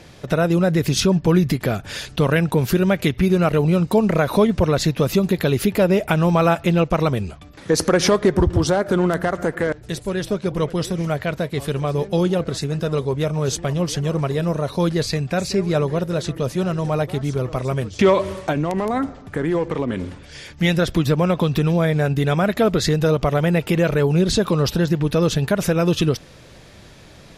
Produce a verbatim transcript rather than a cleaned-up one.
tratará de una decisión política. Torrent confirma que pide una reunión con Rajoy por la situación que califica de anómala en el Parlamento. Es por això que he proposat en una carta que... Es por esto que he propuesto en una carta que he firmado hoy al presidente del gobierno español, señor Mariano Rajoy, a sentarse y dialogar de la situación anómala que vive el Parlamento. Anómala que vive el Parlamento. Mientras Puigdemont continúa en Dinamarca, el presidente del Parlamento quiere reunirse con los tres diputados encarcelados y los